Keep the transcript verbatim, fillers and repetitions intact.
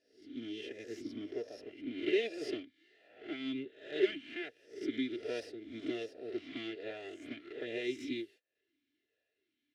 Yes, yes. Um, I don't have to be the person who does all the hard, uh, creative